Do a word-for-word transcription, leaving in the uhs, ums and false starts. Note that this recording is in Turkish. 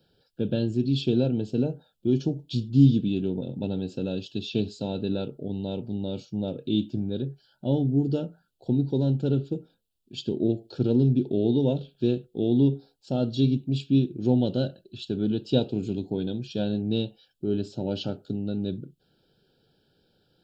Ve benzeri şeyler mesela böyle çok ciddi gibi geliyor ba- bana, mesela işte şehzadeler, onlar bunlar şunlar eğitimleri. Ama burada komik olan tarafı, işte o kralın bir oğlu var ve oğlu sadece gitmiş bir Roma'da işte böyle tiyatroculuk oynamış. Yani ne böyle savaş hakkında ne